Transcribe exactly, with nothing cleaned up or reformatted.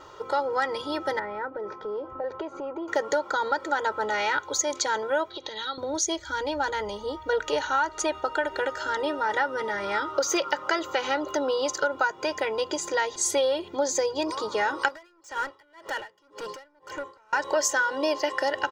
रुका हुआ नहीं बनाया बल्कि बल्कि सीधी कद्दो कामत वाला बनाया। उसे जानवरों की तरह मुंह से खाने वाला नहीं बल्कि हाथ से पकड़ कर खाने वाला बनाया। उसे अक्ल, फहम, तमीज और बातें करने की सलाहियत से मुज़य्यन किया। अगर इंसान अल्लाह ताला की दीगर मखलूक़ात को सामने रखकर